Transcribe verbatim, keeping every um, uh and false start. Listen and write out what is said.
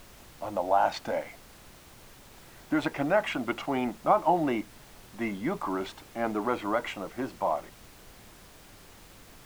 on the last day. There's a connection between not only the Eucharist and the resurrection of his body,